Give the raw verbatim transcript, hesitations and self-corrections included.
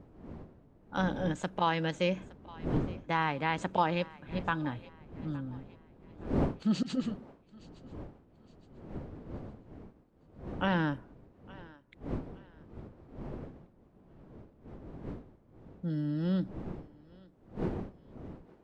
เออเออสปอยมาสิได้ได้สปอยให้ให้ฟังหน่อยอืมอ่าอืม